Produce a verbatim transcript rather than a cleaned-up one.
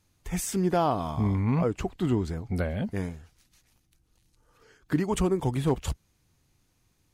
됐습니다. 음. 아유, 촉도 좋으세요. 네. 예. 그리고 저는 거기서 첫